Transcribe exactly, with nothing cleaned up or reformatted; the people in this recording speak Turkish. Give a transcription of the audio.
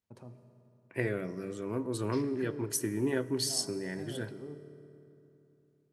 Tamam. Eyvallah o zaman. O zaman yapmak istediğini yapmışsın yani güzel. Yani